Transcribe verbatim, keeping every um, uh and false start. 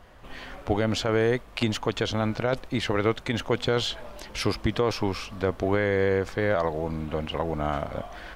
puguem saber quins cotxes han entrat i sobretot quins cotxes sospitosos de poder fer algun, doncs, alguna,